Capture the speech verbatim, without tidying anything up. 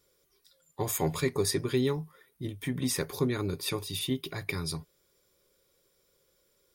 Enfant précoce et brillant, il publie sa première note scientifique à quinze ans.